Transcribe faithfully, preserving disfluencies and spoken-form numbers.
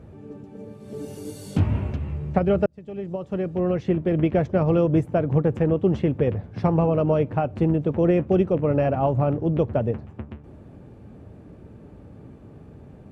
স্বাধীনতা ছেচল্লিশ বছরে পুরনো শিল্পের বিকাশ না হলেও বিস্তার ঘটেছে নতুন শিল্পের। সম্ভাবনাময় খাত চিহ্নিত করে পরিকল্পনা নেয়ার আহ্বান উদ্যোক্তাদের।